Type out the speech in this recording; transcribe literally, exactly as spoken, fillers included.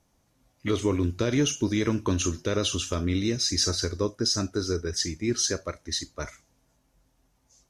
Los voluntarios pudieron consultar a sus familias y sacerdotes antes de decidirse a participar.